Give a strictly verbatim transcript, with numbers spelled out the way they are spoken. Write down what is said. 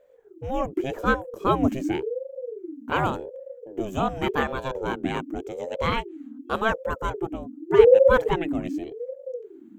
মোৰ ভীষণ খং উঠিছে, কাৰণ দুজন নেতাৰ মাজত হোৱা বেয়া প্ৰতিযোগিতাই আমাৰ প্ৰকল্পটো প্ৰায় বিপথগামী কৰিছিল।